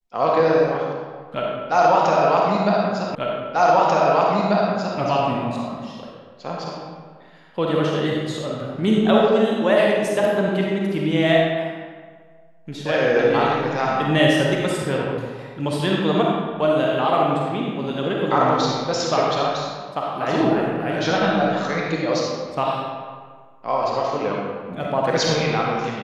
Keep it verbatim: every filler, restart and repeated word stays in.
اه كده اربعة. طيب. لا اربعة اربعة اتنين بقى صح. طيب. لا اربعة اربعة اتنين بقى صح. أربعة اتنين، اه صح، ماشي طيب. صح صح. خد يا باشا ايه السؤال ده، مين أول واحد استخدم كلمة كيمياء؟ مش واحد آه يعني المعلم إيه؟ بتاعنا. الناس، هديك بس خيارات: المصريين القدماء ولا العرب المسلمين ولا الإغريق ولا عرب الرومان؟ مسلم بس كده، مش عرب صح. مسلم. صح، لعيب مظبوط. لعيب لعيب. عشان احنا خريج كيمياء اصلا. صح. اه صباح الفل يا عم. كان أربعة تلاتة. اسمه ايه اللي عمل الكيمياء؟